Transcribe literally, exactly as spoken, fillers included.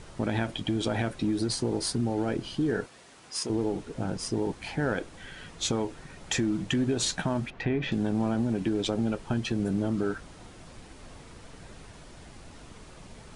what I have to do is I have to use this little symbol right here. It's a little, uh, it's a little caret. So to do this computation, then what I'm going to do is I'm going to punch in the number